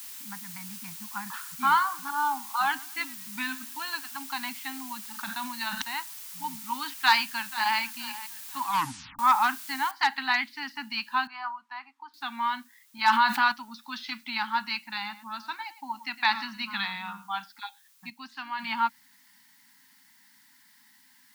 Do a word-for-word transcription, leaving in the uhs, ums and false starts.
मतलब दिल्ली कहती हूँ अर्थ से। हाँ हाँ अर्थ से बिल्कुल एकदम कनेक्शन हो खत्म हो जाता है। वो रोज ट्राई करता है कि तो हाँ अर्थ से ना सैटेलाइट से ऐसा देखा गया होता है कि कुछ सामान यहाँ था तो उसको शिफ्ट यहाँ देख रहे हैं, थोड़ा सा ना एक होते पैचेस दिख रहे हैं मार्स का कि कुछ सामान यहाँ